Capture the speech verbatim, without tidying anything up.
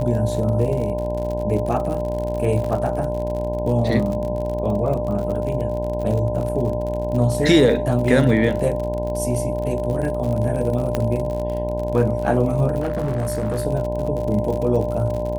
combinación de, de papa, que es patata, con, Sí, con huevo, con la tortilla. Me gusta full. No sé, sí, eh, queda muy también bien. te, sí, sí, te puedo recomendar, hermano, también. Bueno, a lo mejor la combinación te suena como que un poco loca,